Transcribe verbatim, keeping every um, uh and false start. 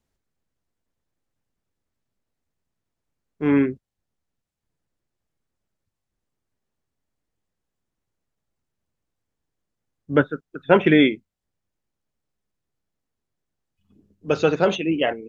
امم. بس ما تفهمش ليه. بس ما تفهمش ليه يعني.